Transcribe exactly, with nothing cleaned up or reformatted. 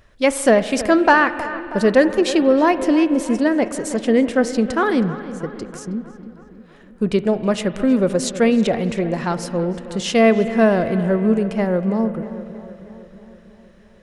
Yes, sir, she's come back, but I don't think she will like to leave Missus Lennox at such an interesting time, said Dixon, who did not much approve of a stranger entering the household to share with her in her ruling care of Margaret.